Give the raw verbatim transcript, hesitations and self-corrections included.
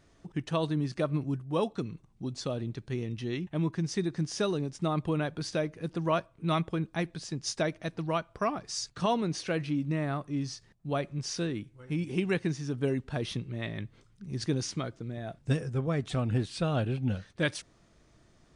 who told him his government would welcome Woodside into P N G and would consider selling its nine point eight percent stake at the right nine point eight percent stake at the right price. Coleman's strategy now is wait and see. He he reckons he's a very patient man. He's going to smoke them out. The, the weight's on his side, isn't it? That's